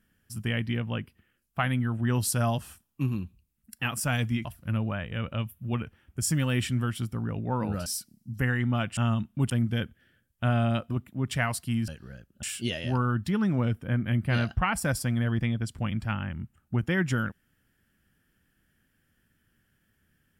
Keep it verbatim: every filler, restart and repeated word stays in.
the idea of like finding your real self mm-hmm. outside the in a way of, of what the simulation versus the real world right. is very much um which thing that uh Wachowskis right, right. Yeah, yeah. were dealing with and, and kind yeah. of processing and everything at this point in time with their journey.